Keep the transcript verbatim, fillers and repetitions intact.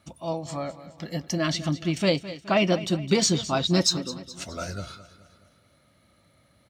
over ten aanzien van privé, kan je dat natuurlijk business-wise net zo doen. Volledig.